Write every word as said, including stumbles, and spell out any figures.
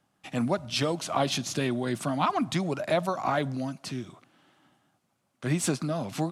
and what jokes I should stay away from. I want to do whatever I want to. But he says, no, if we're,